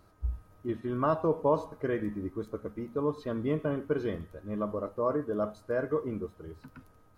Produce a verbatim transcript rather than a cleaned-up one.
Il filmato post-crediti di questo capitolo si ambienta nel presente, nei laboratori dell'Abstergo Industries.